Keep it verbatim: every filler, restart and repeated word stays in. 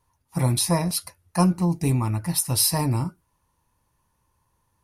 Francesc canta el tema en aquesta escena